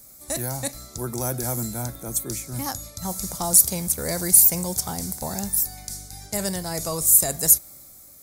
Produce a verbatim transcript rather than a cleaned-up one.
Yeah, we're glad to have him back, that's for sure. Yeah, Healthy Paws came through every single time for us. Evan and I both said this